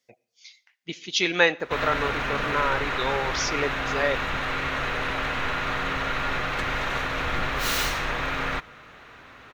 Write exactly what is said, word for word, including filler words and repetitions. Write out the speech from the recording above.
Difficilmente potranno ritornare i Dorsi, le Zeppe.